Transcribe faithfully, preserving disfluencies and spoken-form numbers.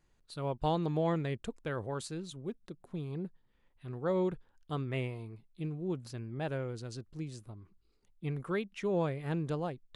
So upon the morn they took their horses with the queen, and rode a-maying in woods and meadows as it pleased them, in great joy and delight.